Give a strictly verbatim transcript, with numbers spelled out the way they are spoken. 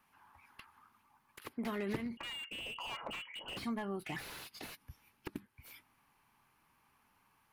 Dans le même temps, d'avocats.